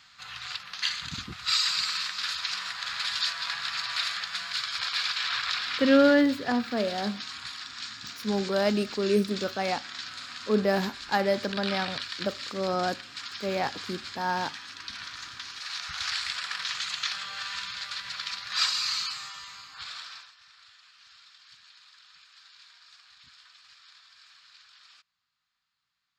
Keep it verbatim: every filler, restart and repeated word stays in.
Terus apa ya, semoga di kuliah juga kayak udah ada teman yang deket kayak kita.